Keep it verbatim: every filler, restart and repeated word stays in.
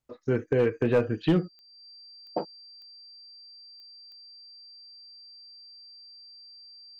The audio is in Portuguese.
Você, você já assistiu?